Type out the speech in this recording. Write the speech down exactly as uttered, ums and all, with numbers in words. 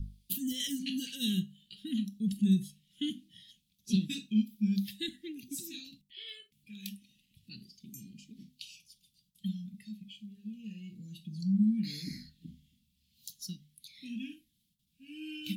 Upnüff. So. Upnüff. Geil. Warte, ich trinke mal einen Schluck. Oh, mein Kaffee ist schon wieder leer, ey. Oh, ich bin so müde. So.